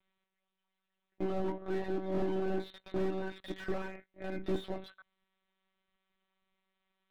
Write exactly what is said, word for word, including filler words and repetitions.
Try and this one.